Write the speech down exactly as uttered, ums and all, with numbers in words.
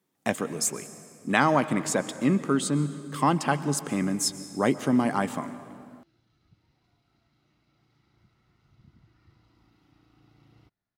effortlessly. Now I can accept in-person, contactless payments right from my iPhone.